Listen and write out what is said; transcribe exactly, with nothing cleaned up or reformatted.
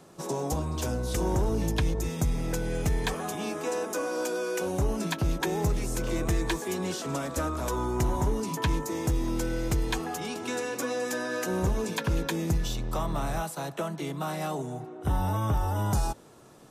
For one chance, oh, Ikebe, Ikebe, oh, Ikebe, oh, this Ikebe go finish my data, oh, Ikebe, Ikebe, oh, Ikebe, she come my house, I done the Maya, oh, ah.